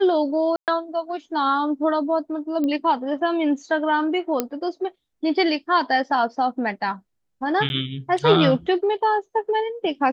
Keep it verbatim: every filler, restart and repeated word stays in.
लोगो या उनका कुछ नाम थोड़ा बहुत मतलब लिखा होता है, जैसे हम इंस्टाग्राम भी खोलते तो उसमें नीचे लिखा आता है साफ साफ मेटा, है ना। हम्म। ऐसे हाँ। यूट्यूब में तो आज तक मैंने नहीं देखा